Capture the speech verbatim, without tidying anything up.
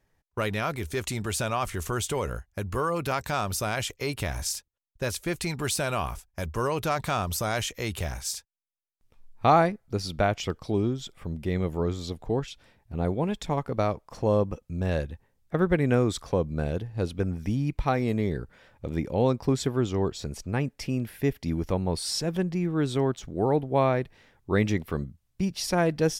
Right now, get fifteen percent off your first order at burrow.com slash ACAST. That's fifteen percent off at burrow.com slash ACAST. Hi, this is Bachelor Clues from Game of Roses, of course, and I want to talk about Club Med. Everybody knows Club Med has been the pioneer of the all-inclusive resort since nineteen fifty, with almost seventy resorts worldwide, ranging from beachside destinations